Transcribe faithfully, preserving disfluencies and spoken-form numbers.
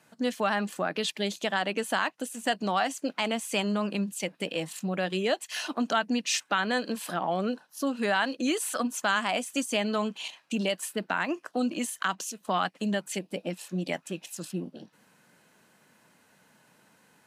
mir vorher im Vorgespräch gerade gesagt, dass sie seit neuestem eine Sendung im Z D F moderiert und dort mit spannenden Frauen zu hören ist. Und zwar heißt die Sendung Die letzte Bank und ist ab sofort in der Z D F-Mediathek zu finden.